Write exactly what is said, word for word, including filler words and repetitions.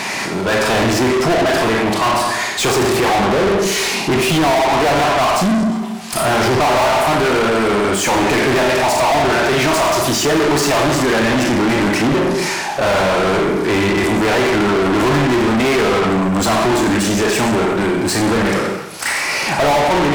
euh, va être réalisé pour mettre les contraintes sur ces différents modèles. Et puis en, en dernière partie, euh, je parlerai enfin de, euh, sur les quelques derniers transparents de l'intelligence artificielle au service de l'analyse des données Euclid. Euh, et, et vous verrez que le, le volume des données euh, nous impose l'utilisation de, de, de ces nouvelles méthodes. Alors,